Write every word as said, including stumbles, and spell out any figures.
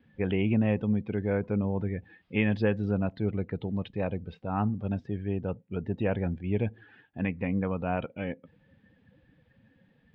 gelegenheid om u terug uit te nodigen. Enerzijds is er natuurlijk het honderdjarig bestaan van S C V dat we dit jaar gaan vieren. En ik denk dat we daar uh,